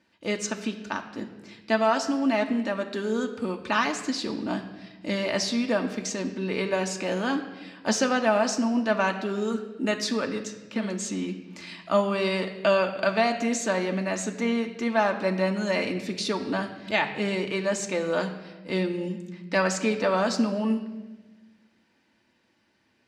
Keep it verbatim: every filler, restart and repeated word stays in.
øh, trafikdræbte. Der var også nogle af dem, der var døde på plejestationer øh, af sygdom for eksempel, eller skader. Og så var der også nogen, der var døde naturligt, kan man sige. Og, øh, og, og hvad er det så? Jamen altså, det, det var blandt andet af infektioner ja. øh, eller skader. Øhm, der var sket, der var også nogen,